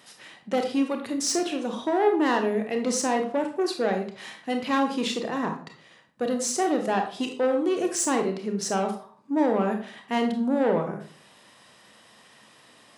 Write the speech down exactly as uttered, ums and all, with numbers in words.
that he would consider the whole matter and decide what was right and how he should act, but instead of that he only excited himself more and more.